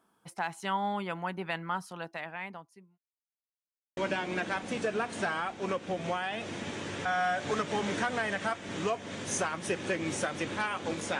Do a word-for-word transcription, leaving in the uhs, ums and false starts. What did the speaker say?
il y a moins d'événements sur le terrain. Donc, tu sais... ตัวดังนะครับที่จะรักษาอุณหภูมิไว้อุณหภูมิข้างในนะครับลบสามสิบถึงสามสิบห้าองศา